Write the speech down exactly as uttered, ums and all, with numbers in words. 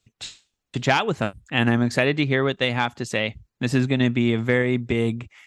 to chat with them, and I'm excited to hear what they have to say. This is going to be a very big